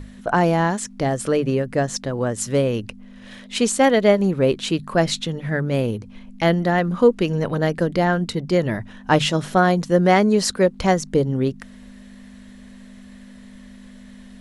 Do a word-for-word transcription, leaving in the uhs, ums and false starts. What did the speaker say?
I asked, as Lady Augusta was vague. She said at any rate she'd question her maid, and I'm hoping that when I go down to dinner I shall find the manuscript has been re-